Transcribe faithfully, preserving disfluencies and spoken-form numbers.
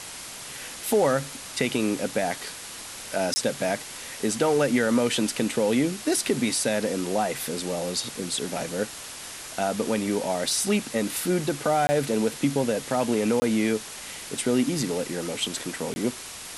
Four, taking a back uh, step back, is don't let your emotions control you. This could be said in life as well as in Survivor. Uh, but when you are sleep and food deprived and with people that probably annoy you, it's really easy to let your emotions control you.